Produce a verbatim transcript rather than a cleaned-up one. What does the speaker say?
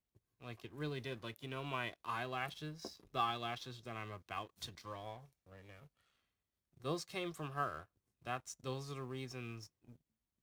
Like, it really did. Like, you know my eyelashes? The eyelashes that I'm about to draw right now? Those came from her. That's, those are the reasons